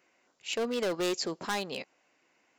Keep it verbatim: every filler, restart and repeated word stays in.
Show me the way to Pioneer.